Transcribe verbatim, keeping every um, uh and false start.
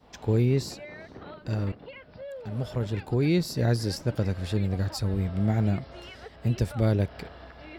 كويس، آه، المخرج الكويس يعزز ثقتك في الشيء اللي انت قاعد تسويه. بمعنى انت في بالك